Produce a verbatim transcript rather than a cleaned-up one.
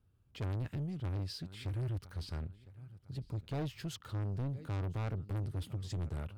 چانہِ امہِ رایہِ سۭتۍ شرارت کھسان زِ بہٕ کیازِ چھُس خاندٲنی کارٕبار بند گژھنُک ذمہٕ دار۔